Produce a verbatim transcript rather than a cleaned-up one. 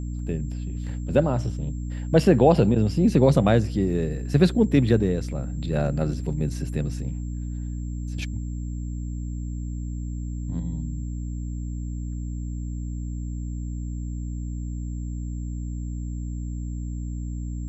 Mas é massa, assim. Mas você gosta mesmo assim? Você gosta mais do que. Você fez quanto tempo de A D S lá? De análise de desenvolvimento de sistema, assim? Você... Hum,